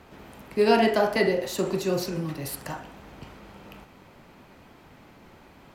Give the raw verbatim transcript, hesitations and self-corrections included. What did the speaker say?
汚れた手で食事をするのですか。